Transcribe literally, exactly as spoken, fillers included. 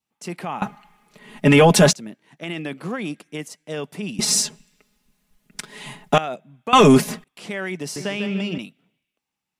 tikka in the Old Testament. And in the Greek, it's elpis. Uh, both carry the same meaning.